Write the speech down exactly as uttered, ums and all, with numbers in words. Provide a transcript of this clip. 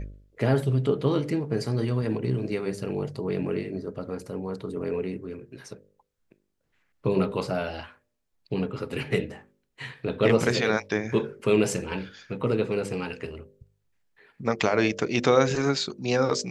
Claro, estuve to- todo el tiempo pensando, yo voy a morir, un día voy a estar muerto, voy a morir, mis papás van a estar muertos, yo voy a morir, voy a morir. O sea, fue una cosa, una cosa tremenda. Me acuerdo, se- Impresionante. fue fue una semana, me acuerdo que fue una semana que duró. No, claro, y, to- y todos esos miedos